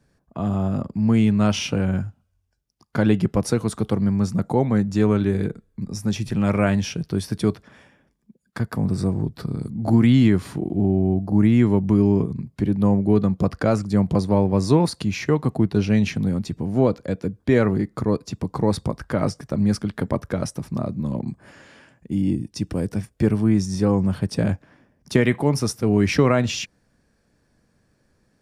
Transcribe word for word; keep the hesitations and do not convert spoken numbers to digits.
А, мы и наши коллеги по цеху, с которыми мы знакомы, делали значительно раньше. То есть эти вот, как его зовут, Гуриев. У Гуриева был перед Новым годом подкаст, где он позвал Вазовский, еще какую-то женщину, и он типа, вот, это первый кро- типа кросс-подкаст, где там несколько подкастов на одном. И типа это впервые сделано, хотя Теорикон с СТО еще раньше.